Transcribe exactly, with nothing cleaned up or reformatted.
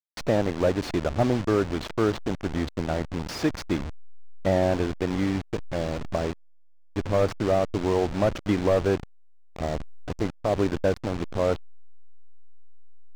standing legacy. The Hummingbird was first introduced in nineteen sixty and has been used uh, by guitarists throughout the world, much beloved. Uh, I think probably the best known guitarist